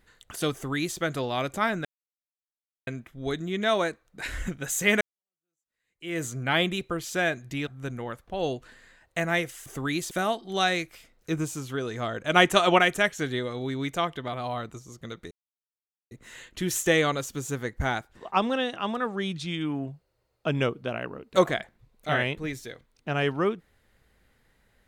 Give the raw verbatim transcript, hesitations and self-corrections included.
So three spent a lot of time there. And wouldn't you know it, the Santa is ninety percent deal the North Pole. And I three felt like this is really hard. And I t- when I texted you, we, we talked about how hard this is going to be to stay on a specific path. I'm going to I'm going to read you a note that I wrote down. Okay. All, All right. right. Please do. And I wrote